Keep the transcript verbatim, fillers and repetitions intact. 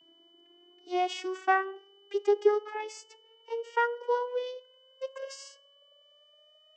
Yeshu Fang, Peter Gilchrist, and Fang Kuo-wei, Nicholas.